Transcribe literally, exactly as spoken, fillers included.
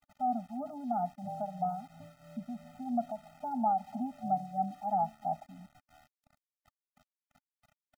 पर वो रोल हासिल करना जिसकी मकद्दसा मार्गरेट मरियम आरास्ता थी।